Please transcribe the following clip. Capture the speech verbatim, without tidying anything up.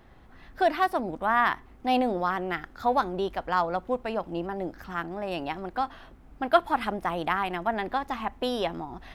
คือถ้าสมมุติว่าในหนึ่งวันน่ะเขาหวังดีกับเราแล้วพูดประโยคนี้มาหนึ่งครั้งอะไรอย่างเงี้ยมันก็มันก็พอทำใจได้นะวันนั้นก็จะแฮปปี้อะหมอ